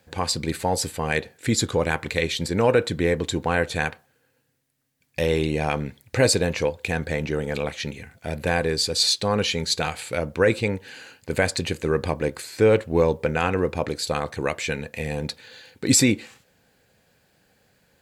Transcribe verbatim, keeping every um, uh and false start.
possibly falsified FISA code applications in order to be able to wiretap a um, presidential campaign during an election year. Uh, that is astonishing stuff, uh, breaking the vestige of the republic, third world banana republic style corruption. And but you see,